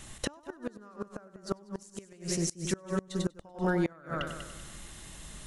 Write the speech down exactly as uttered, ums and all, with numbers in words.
Telford was not without his own misgivings as he drove into the Palmer yard.